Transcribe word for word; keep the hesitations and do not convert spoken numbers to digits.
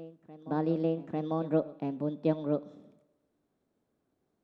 Bali Lane, Cremont Road and Boon Tiong Road.